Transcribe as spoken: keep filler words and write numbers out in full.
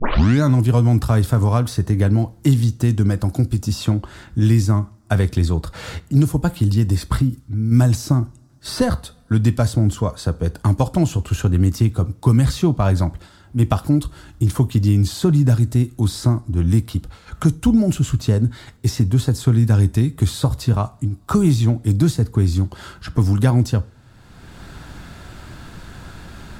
Un environnement de travail favorable, c'est également éviter de mettre en compétition les uns avec les autres. Il ne faut pas qu'il y ait d'esprit malsain. Certes, le dépassement de soi, ça peut être important, surtout sur des métiers comme commerciaux par exemple. Mais par contre, il faut qu'il y ait une solidarité au sein de l'équipe, que tout le monde se soutienne, et c'est de cette solidarité que sortira une cohésion, et de cette cohésion, je peux vous le garantir,